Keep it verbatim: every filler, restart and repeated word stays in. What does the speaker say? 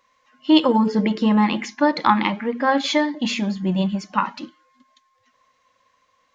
He also became an expert on agriculture issues within his party.